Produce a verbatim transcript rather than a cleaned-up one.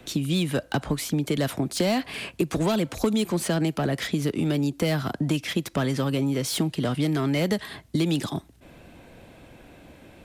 qui vivent à proximité de la frontière et pour voir les premiers concernés par la crise humanitaire décrite par les organisations qui leur viennent en aide, les migrants.